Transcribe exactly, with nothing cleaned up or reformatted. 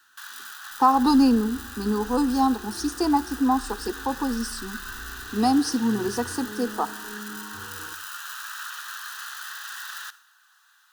Pardonnez-nous, mais nous reviendrons systématiquement sur ces propositions, même si vous ne les acceptez pas.